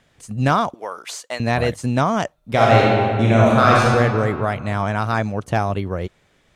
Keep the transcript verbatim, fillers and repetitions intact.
it's not worse, and that right. it's not got a you know high spread rate right now and a high mortality rate.